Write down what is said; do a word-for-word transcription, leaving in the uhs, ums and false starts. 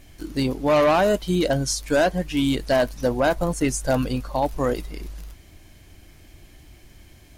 the variety and strategy that the weapon system incorporated.